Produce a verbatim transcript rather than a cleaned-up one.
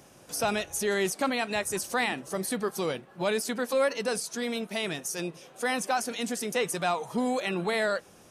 Summit series. Coming up next is Fran from Superfluid. What is Superfluid? It does streaming payments, and Fran's got some interesting takes about who and where